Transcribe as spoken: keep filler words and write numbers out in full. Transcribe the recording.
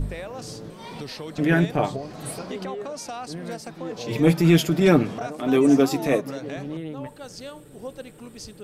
Wie ein Paar. Ich möchte hier studieren, an der Universität.